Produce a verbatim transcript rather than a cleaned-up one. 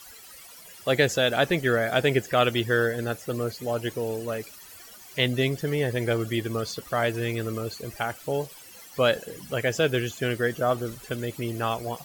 like I said, I think you're right. I think it's got to be her, and that's the most logical like ending to me. I think that would be the most surprising and the most impactful. But like I said, they're just doing a great job to, to make me not want